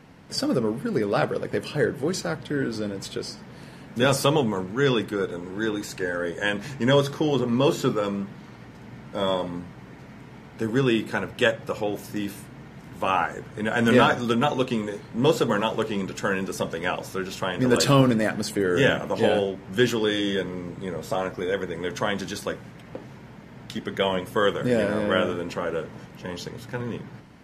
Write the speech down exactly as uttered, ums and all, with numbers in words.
Some of them are really elaborate. Like, they've hired voice actors, and it's just... Yeah, some of them are really good and really scary. And, you know, what's cool is that most of them, um, they really kind of get the whole Thief vibe. And, and they're yeah. not they're not looking... Most of them are not looking to turn into something else. They're just trying I mean, to, the like, tone and the atmosphere. Yeah, the yeah. whole visually and, you know, sonically, everything. They're trying to just, like, keep it going further, yeah, you know, yeah, rather yeah. than try to change things. It's kind of neat.